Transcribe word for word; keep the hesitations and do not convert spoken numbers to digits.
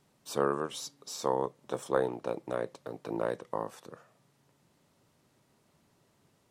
Observers saw the flame that night and the night after.